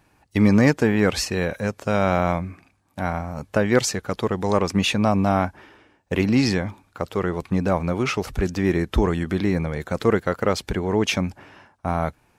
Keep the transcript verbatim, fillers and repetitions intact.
Именно эта версия — это а, та версия, которая была размещена на релизе, который вот недавно вышел в преддверии тура юбилейного, и который как раз приурочен а,